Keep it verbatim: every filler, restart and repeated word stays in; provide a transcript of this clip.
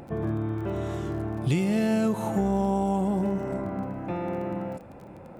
烈火